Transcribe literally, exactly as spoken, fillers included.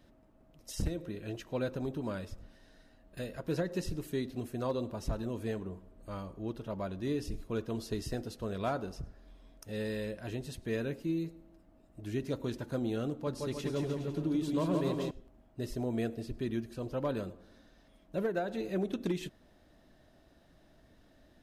sempre a gente coleta muito mais. É, apesar de ter sido feito no final do ano passado, em novembro, ah, outro trabalho desse, que coletamos seiscentas toneladas, é, a gente espera que, do jeito que a coisa está caminhando, pode, pode ser que chegamos a tudo, tudo isso, isso novamente, novamente, nesse momento, nesse período que estamos trabalhando. Na verdade, é muito triste.